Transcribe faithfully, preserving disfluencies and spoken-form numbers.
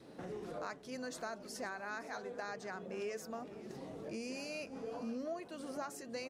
Aqui no estado do Ceará, a realidade é a mesma e muitos dos acidentes